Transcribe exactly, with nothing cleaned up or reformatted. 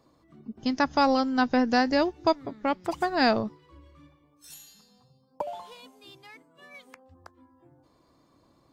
Quem tá falando, na verdade, é o próprio Papai Noel.